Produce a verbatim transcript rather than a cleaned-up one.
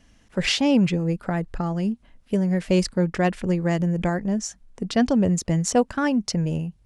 "For shame, Julie!" cried Polly, feeling her face grow dreadfully red in the darkness. "The gentleman's been so kind to me."